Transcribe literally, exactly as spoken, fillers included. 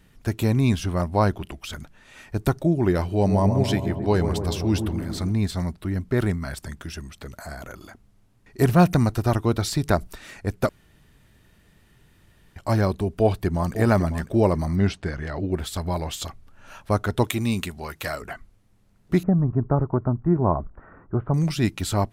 tekee niin syvän vaikutuksen, että kuulija huomaa musiikin voimasta suistuneensa niin sanottujen perimmäisten kysymysten äärelle. En välttämättä tarkoita sitä, että ajautuu pohtimaan elämän ja kuoleman mysteeriä uudessa valossa, vaikka toki niinkin voi käydä. Pikemminkin tarkoitan tilaa, jossa musiikki saa